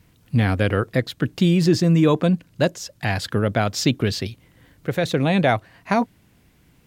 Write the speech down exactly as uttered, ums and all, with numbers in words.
Now that her expertise is in the open, let's ask her about secrecy. Professor Landau, how